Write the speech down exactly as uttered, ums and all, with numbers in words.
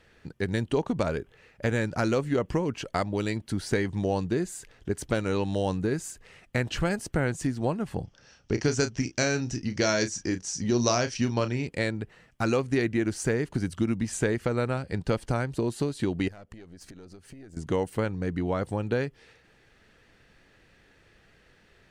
and then talk about it. And then I love your approach. I'm willing to save more on this. Let's spend a little more on this. And transparency is wonderful because at the end, you guys, it's your life, your money. And I love the idea to save because it's good to be safe, Elena, in tough times also. So you'll be happy of his philosophy as his girlfriend, maybe wife one day.